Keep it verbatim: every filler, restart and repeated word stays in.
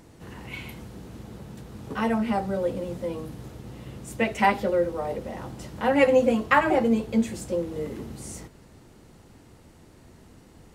I don't have really anything spectacular to write about. I don't have anything, I don't have any interesting news.